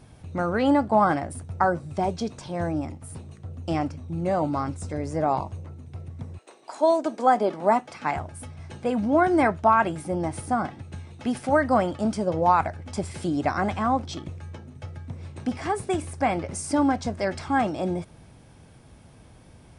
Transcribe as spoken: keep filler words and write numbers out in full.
Marine iguanas are vegetarians and no monsters at all. Cold-blooded reptiles, they warm their bodies in the sun before going into the water to feed on algae. Because they spend so much of their time in the